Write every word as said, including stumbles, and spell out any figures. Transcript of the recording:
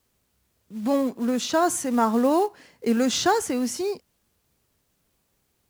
Bon, le chat, c'est Marlowe. Et le chat, c'est aussi